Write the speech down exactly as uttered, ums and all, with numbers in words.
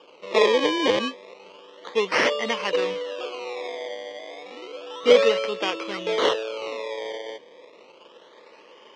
Then, close in a heather. Big little ducklings.